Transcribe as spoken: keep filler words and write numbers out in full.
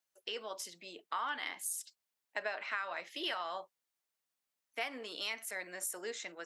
able to be honest about how I feel, then the answer and the solution was